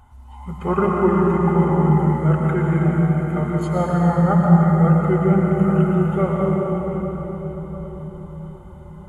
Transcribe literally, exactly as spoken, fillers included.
Etorriko indarkerian eta giza-harremanak indarkerian oinarrituta daude.